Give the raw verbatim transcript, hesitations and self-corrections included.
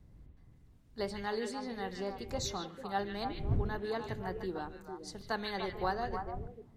Les anàlisis energètiques són, finalment, una via alternativa, certament adequada de